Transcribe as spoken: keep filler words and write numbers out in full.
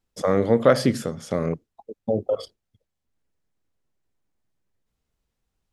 C'est un grand classique, ça. C'est un grand classique.